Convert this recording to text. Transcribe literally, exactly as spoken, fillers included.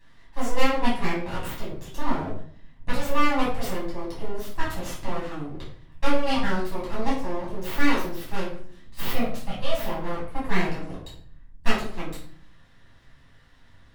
has now become extinct too, but is now represented in the Scottish Deerhound, only mounted a little in size and strength to suit the easier work required of it. Adequate.